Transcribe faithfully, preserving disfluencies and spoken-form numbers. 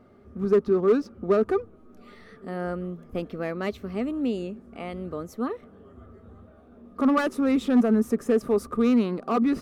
Vous êtes heureuse? Welcome. Um, thank you very much for having me, and bonsoir. Congratulations on a successful screening. Obviously,